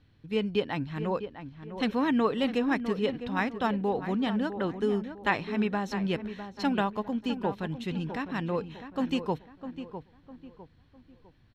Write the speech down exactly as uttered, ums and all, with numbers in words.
viên Điện ảnh Hà Nội. Thành phố Hà Nội lên kế hoạch thực hiện thoái toàn bộ vốn nhà nước đầu tư tại hai mươi ba doanh nghiệp, trong đó có Công ty Cổ phần Truyền hình Cáp Hà Nội, Công ty Cổ